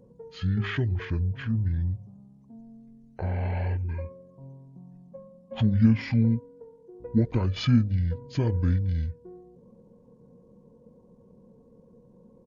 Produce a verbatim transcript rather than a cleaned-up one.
及圣神之名，阿们。主耶稣，我感谢你，赞美你。